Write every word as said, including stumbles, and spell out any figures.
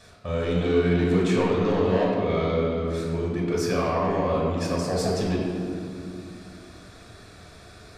Euh, une, les voitures maintenant en Europe euh, vont dépasser rarement à mille cinq cents centimes.